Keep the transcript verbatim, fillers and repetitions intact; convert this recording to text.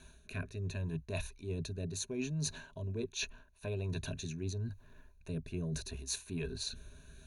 Captain turned a deaf ear to their dissuasions, on which, failing to touch his reason, they appealed to his fears.